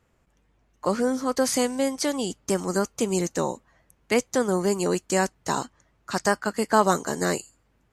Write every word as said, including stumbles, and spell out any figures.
五分ほど洗面所に行って戻ってみると、ベッドの上に置いてあった肩掛けカバンがない。